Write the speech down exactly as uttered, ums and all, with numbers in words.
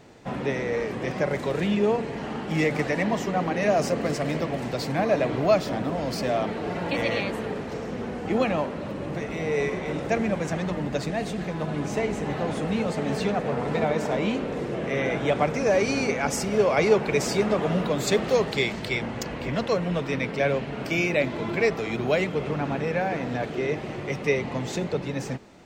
De, de este recorrido y de que tenemos una manera de hacer pensamiento computacional a la uruguaya, ¿no? O sea... ¿Qué sería eh, eso? Y bueno, eh, el término pensamiento computacional surge en dos mil seis en Estados Unidos, se menciona por primera vez ahí, eh, y a partir de ahí ha, sido, ha ido creciendo como un concepto que, que, que no todo el mundo tiene claro qué era en concreto, y Uruguay encontró una manera en la que este concepto tiene sentido.